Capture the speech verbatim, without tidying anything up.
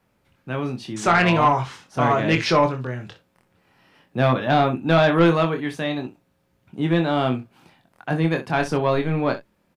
That wasn't cheesy. Signing off. Sorry, uh, Nick Schaltenbrand. No, um, no, I really love what you're saying, and even um, I think that ties so well. Even what